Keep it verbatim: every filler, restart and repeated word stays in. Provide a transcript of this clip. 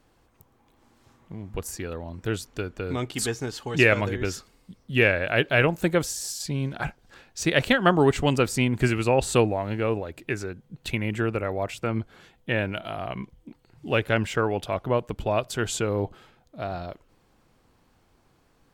What's the other one? There's the the Monkey Business Horse. Yeah, Feathers. Monkey Business. Yeah, I, I don't think I've seen. I, see, I can't remember which ones I've seen because it was all so long ago. Like, as a teenager, that I watched them, and um, like I'm sure we'll talk about, the plots are so uh,